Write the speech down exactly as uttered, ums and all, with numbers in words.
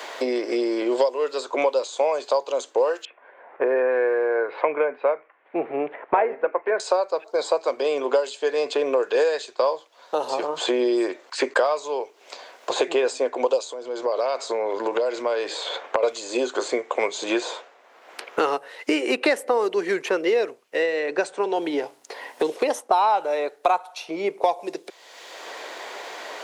e, e o valor das acomodações, tal, transporte, é, são grandes, sabe? Uhum. Mas dá para pensar, dá para pensar também em lugares diferentes aí no Nordeste e tal. Uhum. Se, se, se caso você queira assim, acomodações mais baratas, lugares mais paradisíacos, assim, como se diz. Uhum. E, e questão do Rio de Janeiro, é, gastronomia. Eu não conheço nada, é prato típico, qual a comida